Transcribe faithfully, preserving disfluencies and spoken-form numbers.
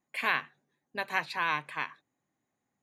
ค่ะนาตาชาค่ะ